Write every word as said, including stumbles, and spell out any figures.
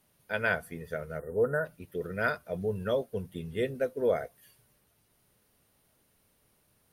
Anà fins a Narbona i tornà amb un nou contingent de croats.